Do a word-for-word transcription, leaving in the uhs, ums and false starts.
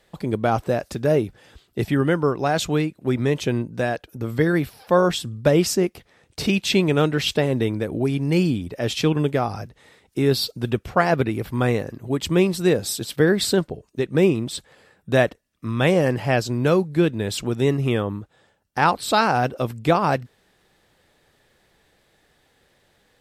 talking about that today. If you remember last week, we mentioned that the very first basic teaching and understanding that we need as children of God is the depravity of man, which means this. It's very simple. It means that man has no goodness within him outside of God